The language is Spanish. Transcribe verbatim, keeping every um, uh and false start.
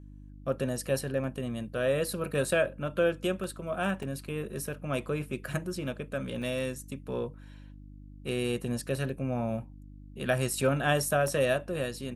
O tenés que hacerle mantenimiento a eso, porque, o sea, no todo el tiempo es como, ah, tienes que estar como ahí codificando, sino que también es tipo, eh, tienes que hacerle como eh, la gestión a esta base de datos y así.